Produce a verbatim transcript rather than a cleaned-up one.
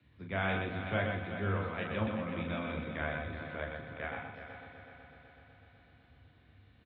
the guy who's attracted to girls. I don't want to be known as the guy who's attracted to guys.